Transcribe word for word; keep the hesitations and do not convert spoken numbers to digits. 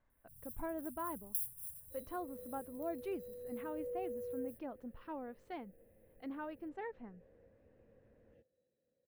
a part of the Bible that tells us about the Lord Jesus and how he saves us from the guilt and power of sin and how we can serve him.